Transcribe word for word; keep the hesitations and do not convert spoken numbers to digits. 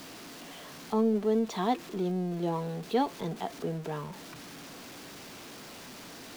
Ong Boon Tat, Lim Leong Geok and Edwin Brown.